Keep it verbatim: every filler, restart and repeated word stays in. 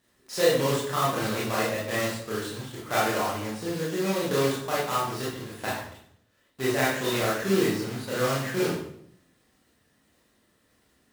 said most confidently by advanced persons to crowded audiences, are generally those quite opposite to the fact. It is actually our truisms that are untrue.